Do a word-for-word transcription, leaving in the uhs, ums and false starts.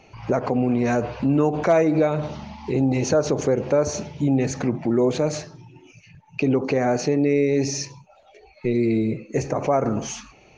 la comunidad no caiga en esas ofertas inescrupulosas que lo que hacen es eh, estafarlos.